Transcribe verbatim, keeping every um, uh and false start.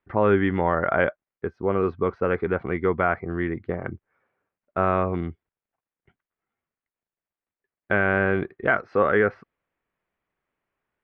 probably be more. I it's one of those books that I could definitely go back and read again. Um, and yeah, so I guess